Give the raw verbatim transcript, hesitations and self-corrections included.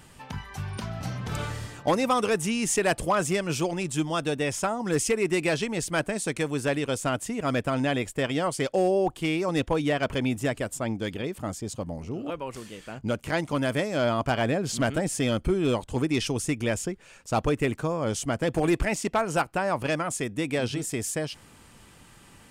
On est vendredi, c'est la troisième journée du mois de décembre. Le ciel est dégagé, mais ce matin, ce que vous allez ressentir en mettant le nez à l'extérieur, c'est OK, on n'est pas hier après-midi à quatre à cinq degrés. Francis, rebonjour. Oui, bonjour Gaëtan. Notre crainte qu'on avait euh, en parallèle ce mm-hmm. matin, c'est un peu euh, retrouver des chaussées glacées. Ça n'a pas été le cas euh, ce matin. Pour les principales artères, vraiment, c'est dégagé, mm-hmm. c'est sèche.